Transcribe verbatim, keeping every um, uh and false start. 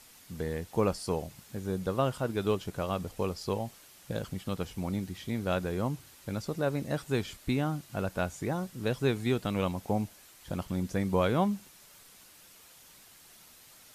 בכל עשור. איזה דבר אחד גדול שקרה בכל עשור, בערך משנות ה-שמונים תשעים ועד היום, לנסות להבין איך זה השפיע על התעשייה, ואיך זה הביא אותנו למקום שאנחנו נמצאים בו היום.